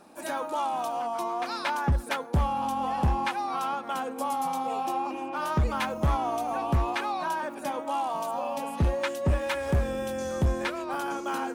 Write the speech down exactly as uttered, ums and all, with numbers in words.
The wall, life's a wall. I'm a wall, I'm a wall. Life's a wall. I'm a